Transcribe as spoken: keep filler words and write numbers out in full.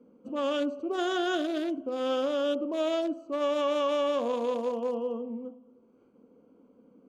my strength and my song.